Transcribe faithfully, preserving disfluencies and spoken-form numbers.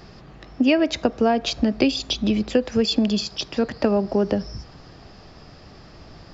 девочка плачет на тысяча девятьсот восемьдесят четвёртого года